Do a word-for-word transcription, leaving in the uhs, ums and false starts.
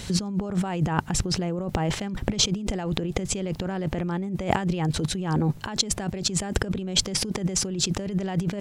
Zombor Vaida, a spus la Europa F M președintele Autorității Electorale Permanente Adrian Țuțuianu. Acesta a precizat că primește sute de solicitări de la diverse